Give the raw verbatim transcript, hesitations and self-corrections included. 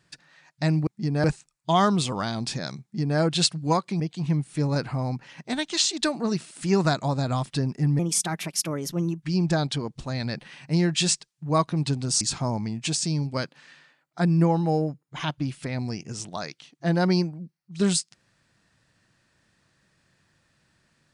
and, you know, with arms around him, you know, just walking, making him feel at home. And I guess you don't really feel that all that often in many Star Trek stories when you beam down to a planet and you're just welcomed into his home and you're just seeing what a normal, happy family is like. And I mean, there's